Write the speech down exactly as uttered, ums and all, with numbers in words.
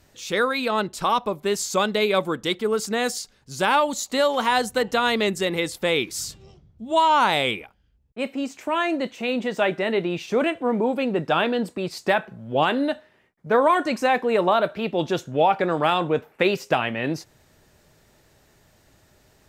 Cherry on top of this sundae of ridiculousness, Zhao still has the diamonds in his face. Why? If he's trying to change his identity, shouldn't removing the diamonds be step one? There aren't exactly a lot of people just walking around with face diamonds.